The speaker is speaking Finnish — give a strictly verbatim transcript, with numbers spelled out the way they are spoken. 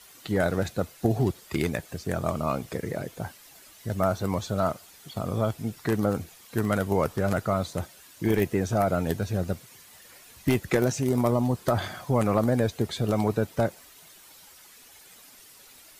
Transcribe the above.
Keskijärvestä puhuttiin, että siellä on ankeriaita. Ja mä semmoisena, sanotaan kymmen, kymmenvuotiaana kanssa yritin saada niitä sieltä pitkällä siimalla, mutta huonolla menestyksellä, mutta että